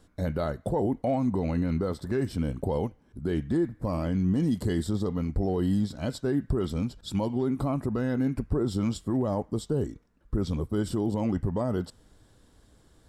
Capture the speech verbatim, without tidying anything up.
and I quote, ongoing investigation, end quote, they did find many cases of employees at state prisons smuggling contraband into prisons throughout the state. Prison officials only provided